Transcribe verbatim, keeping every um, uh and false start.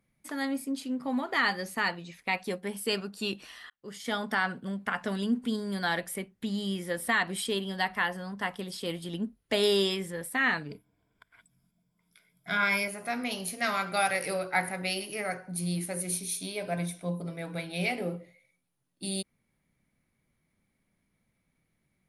começando a me sentir incomodada, sabe? De ficar aqui. Eu percebo que o chão tá, não tá tão limpinho na hora que você pisa, sabe? O cheirinho da casa não tá aquele cheiro de limpeza, sabe? Ah, exatamente. Não, agora eu acabei de fazer xixi agora de pouco no meu banheiro